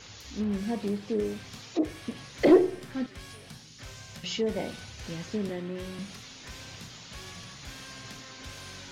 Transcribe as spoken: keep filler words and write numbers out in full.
嗯，他就是，他 sure that they are still learning